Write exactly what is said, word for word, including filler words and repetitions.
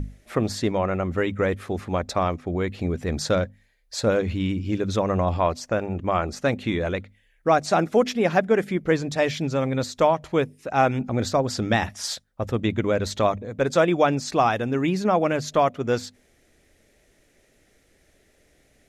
from CMON, and I'm very grateful for my time for working with him. So so he, he lives on in our hearts and minds. Thank you, Alec. Right, so unfortunately, I have got a few presentations, and I'm going to start with um, I'm going to start with some maths. I thought it'd be a good way to start, but it's only one slide. And the reason I want to start with this